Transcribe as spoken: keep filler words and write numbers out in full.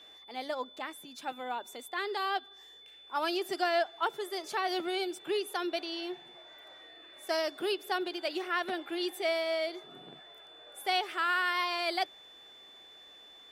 and a little gas each other up. So stand up. I want you to go opposite side of the rooms, greet somebody. So greet somebody that you haven't greeted. Say hi. Let